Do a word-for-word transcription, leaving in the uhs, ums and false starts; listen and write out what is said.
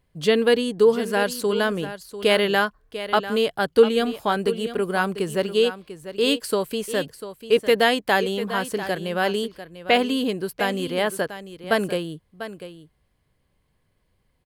جنوری دو ہزار سولہ میں کیرالہ اپنے اتُلییم خواندگی پروگرام کے ذریعے ایک سو فیصد ابتدائی تعلیم حاصل کرنے والی پہلی ہندوستانی ریاست بن گئی۔